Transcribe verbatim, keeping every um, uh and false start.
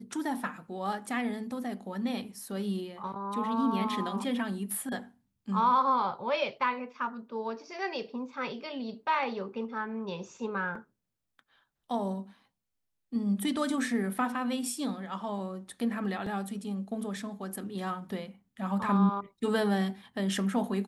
住在法国，家人都在国内，所以就是一年只能哦见上一次。嗯。哦，我也大概差不多。就是那你平常一个礼拜有跟他们联系吗？哦，嗯，最多就是发发微信，然后跟他们聊聊最近工作生活怎么样，对，然后他们哦就问问，嗯，什么时候回